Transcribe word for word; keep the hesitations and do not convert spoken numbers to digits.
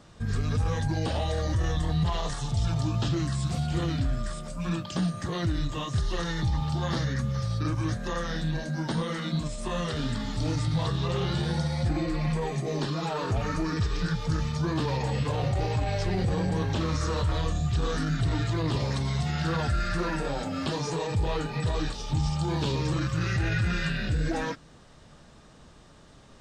Handle all animosity with Jesse J's. Split two K's, I stain the brain. Everything gon' remain the same. What's my name? Rule number one, always keep it real. Number two, never just a untamed gorilla. Count killer, cause I like nights with thriller. Take it from me, who I